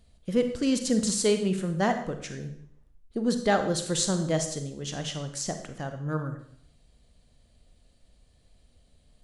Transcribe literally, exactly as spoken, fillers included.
If it pleased him to save me from that butchery, it was doubtless for some destiny which I shall accept without a murmur.